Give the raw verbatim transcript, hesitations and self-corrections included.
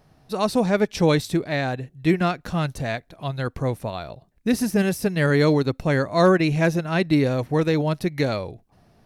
also have a choice to add Do Not Contact on their profile. This is in a scenario where the player already has an idea of where they want to go,